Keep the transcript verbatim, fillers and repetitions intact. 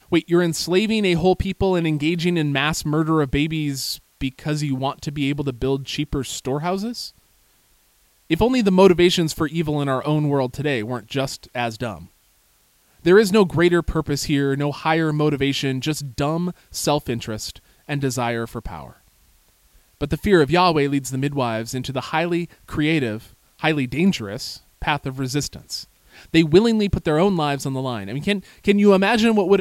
Wait, you're enslaving a whole people and engaging in mass murder of babies because you want to be able to build cheaper storehouses? If only the motivations for evil in our own world today weren't just as dumb. There is no greater purpose here, no higher motivation, just dumb self-interest and desire for power. But the fear of Yahweh leads the midwives into the highly creative, highly dangerous path of resistance. They willingly put their own lives on the line. I mean, can can you imagine what would